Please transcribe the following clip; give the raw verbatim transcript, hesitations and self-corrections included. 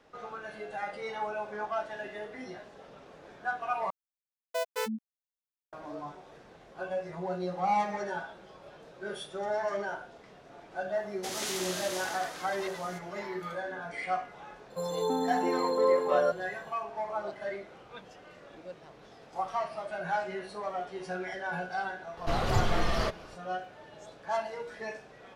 التي تأتينا ولو بلغات أجنبية نقرأها. الذي هو نظامنا دستورنا الذي يبين لنا الخير ويبين لنا الشر. كثير من إخواننا يقرأ القرآن الكريم وخاصة هذه السورة التي سمعناها الآن كان يكثر